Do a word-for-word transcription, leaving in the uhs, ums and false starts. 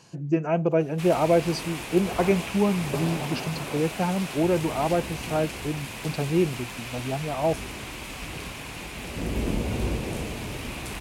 Den einen Bereich entweder arbeitest du in Agenturen, die bestimmte Projekte haben, oder du arbeitest halt in Unternehmen richtig, weil die haben ja auch